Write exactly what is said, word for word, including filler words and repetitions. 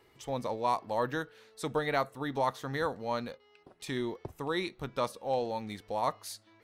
This one's a lot larger. So bring it out three blocks from here. One, two, three. Put dust all along these blocks.